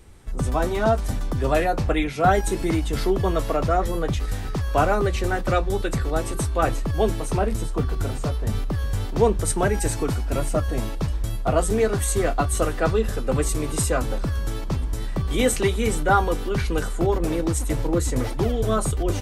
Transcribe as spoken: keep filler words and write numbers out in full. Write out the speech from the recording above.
Звонят, говорят, приезжайте, берите шубу на продажу, нач... пора начинать работать, хватит спать. Вон, посмотрите, сколько красоты. Вон, посмотрите, сколько красоты. Размеры все от сороковых до восьмидесятых. Если есть дамы пышных форм, милости просим. Жду вас очень.